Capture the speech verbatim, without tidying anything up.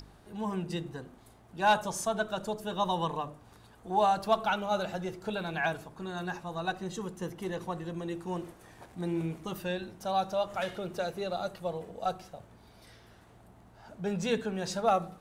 مهم جدا. قالت الصدقة تطفي غضب الرب، وأتوقع أنه هذا الحديث كلنا نعرفه كلنا نحفظه، لكن شوف التذكير يا إخواني لما يكون من طفل ترى أتوقع يكون تأثيره أكبر وأكثر. بنجيكم يا شباب